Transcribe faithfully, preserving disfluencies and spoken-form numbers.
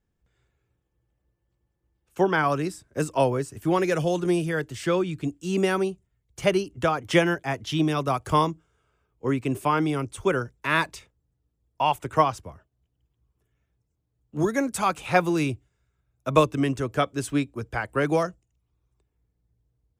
Formalities, as always. If you want to get a hold of me here at the show, you can email me, teddy dot jenner at gmail dot com, or you can find me on Twitter at Off the Crossbar. We're going to talk heavily about the Minto Cup this week with Pat Gregoire.